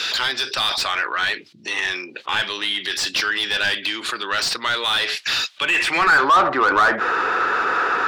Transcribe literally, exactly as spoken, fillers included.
kinds of thoughts on it, right? And I believe it's a journey that I do for the rest of my life, but it's one I love doing, right?